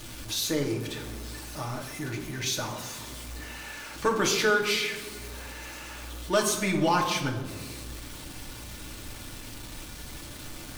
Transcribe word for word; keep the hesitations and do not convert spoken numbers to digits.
saved uh, your, yourself. Purpose Church, let's be watchmen.